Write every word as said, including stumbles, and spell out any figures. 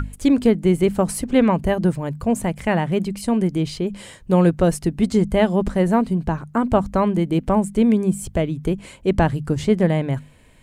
estime que des efforts supplémentaires devront être consacrés à la réduction des déchets, dont le poste budgétaire représente une part importante des dépenses des municipalités et par ricochet de l'A M R.